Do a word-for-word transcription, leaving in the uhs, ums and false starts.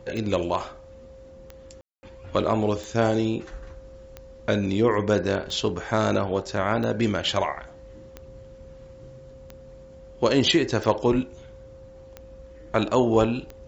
إلا الله. والأمر الثاني أن يعبد سبحانه وتعالى بما شرع. وإن شئت فقل الأول